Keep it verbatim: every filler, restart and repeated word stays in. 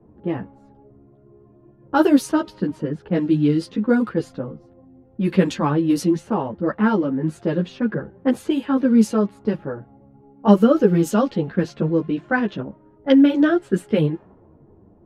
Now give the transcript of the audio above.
gets. Other substances can be used to grow crystals. You can try using salt or alum instead of sugar and see how the results differ. Although the resulting crystal will be fragile and may not sustain